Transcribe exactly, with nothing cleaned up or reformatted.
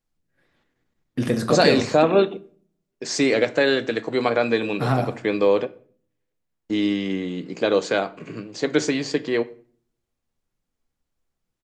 ¿El O sea, el telescopio? Hubble, sí, acá está el telescopio más grande del mundo, están Ajá. construyendo ahora. Y, y claro, o sea, siempre se dice que